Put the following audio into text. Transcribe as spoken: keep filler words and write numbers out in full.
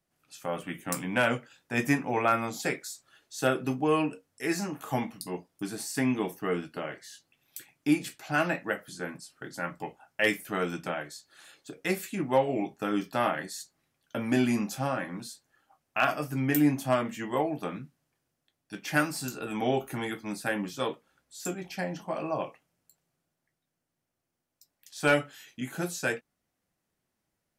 as far as we currently know, they didn't all land on six. So the world isn't comparable with a single throw of the dice. Each planet represents, for example, a throw of the dice. So if you roll those dice a million times, out of the million times you roll them, the chances of them all coming up on the same result suddenly change quite a lot. So you could say